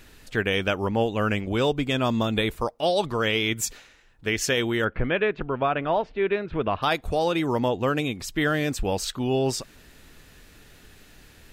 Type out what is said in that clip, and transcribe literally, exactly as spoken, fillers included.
yesterday that remote learning will begin on Monday for all grades. They say we are committed to providing all students with a high-quality remote learning experience while schools